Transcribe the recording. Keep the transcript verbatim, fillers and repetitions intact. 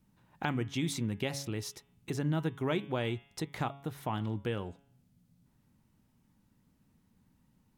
And reducing the guest list is another great way to cut the final bill.